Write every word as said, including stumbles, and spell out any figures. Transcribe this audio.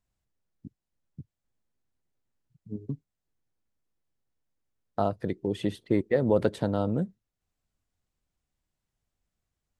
हम्म, आखिरी कोशिश, ठीक है, बहुत अच्छा नाम है।